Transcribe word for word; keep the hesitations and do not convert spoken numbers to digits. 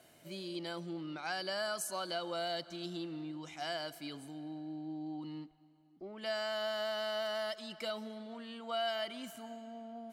الذين هم على صلواتهم يحافظون أولئك هم الوارثون.